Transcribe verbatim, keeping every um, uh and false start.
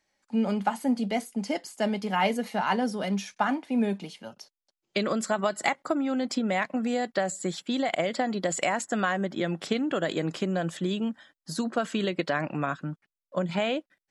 und was sind die besten Tipps, damit die Reise für alle so entspannt wie möglich wird? In unserer WhatsApp-Community merken wir, dass sich viele Eltern, die das erste Mal mit ihrem Kind oder ihren Kindern fliegen, super viele Gedanken machen. Und hey,